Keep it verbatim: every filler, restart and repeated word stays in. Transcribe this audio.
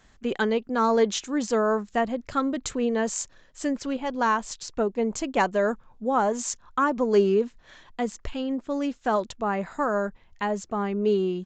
the unacknowledged reserve that had come between us since we had last spoken together was, I believe, as painfully felt by her as by me.